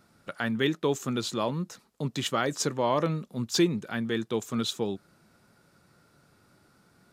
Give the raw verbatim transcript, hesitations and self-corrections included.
ein weltoffenes Land und die Schweizer waren und sind ein weltoffenes Volk.